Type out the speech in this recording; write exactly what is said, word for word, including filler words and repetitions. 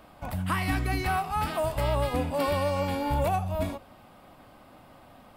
Hayaga yo.